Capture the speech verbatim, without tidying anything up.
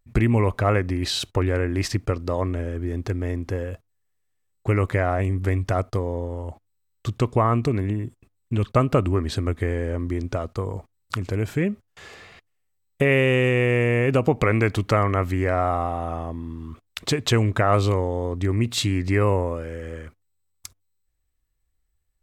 primo locale di spogliarellisti per donne, evidentemente quello che ha inventato tutto quanto. Nell'ottantadue mi sembra che è ambientato il telefilm, e dopo prende tutta una via, c'è, c'è un caso di omicidio e